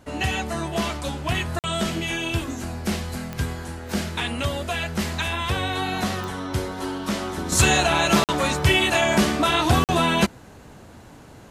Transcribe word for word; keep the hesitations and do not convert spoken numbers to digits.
Never walk away from you. I know that I said I'd always be there my whole life.